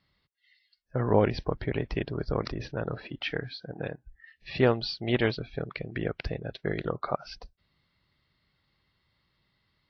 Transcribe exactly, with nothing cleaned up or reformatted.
a road is populated with all these nano features, and then films, meters of film can be obtained at very low cost.